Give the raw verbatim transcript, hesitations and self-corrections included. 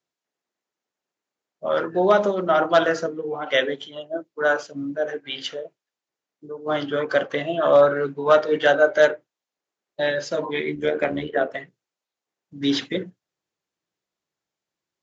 और गोवा तो नॉर्मल है, सब लोग वहाँ गए हुए किए हैं, पूरा समुंदर है, बीच है, लोग वहाँ एंजॉय करते हैं और गोवा तो ज़्यादातर सब एंजॉय करने ही जाते हैं बीच पे।